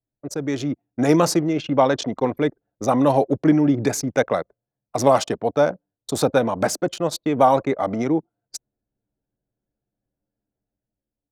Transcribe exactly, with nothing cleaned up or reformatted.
běží nejmasivnější válečný konflikt za mnoho uplynulých desítek let. A zvláště poté, co se téma bezpečnosti, války a míru